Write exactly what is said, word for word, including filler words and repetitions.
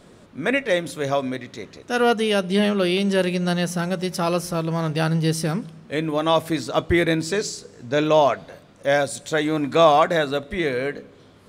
Many times we have meditated. తర్వాత ఈ అధ్యాయంలో ఏం జరిగిందనే సంగతి చాలా సార్లు మనం ధ్యానం చేశాం. In one of his appearances, the Lord, as triune God, has appeared